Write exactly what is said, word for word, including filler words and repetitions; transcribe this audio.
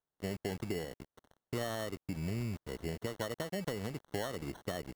ponto br. Claro que nunca, gente agora está acompanhando fora do estado.